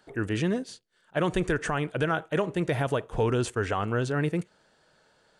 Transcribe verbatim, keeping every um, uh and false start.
your vision is. I don't think they're trying, they're not, I don't think they have like quotas for genres or anything.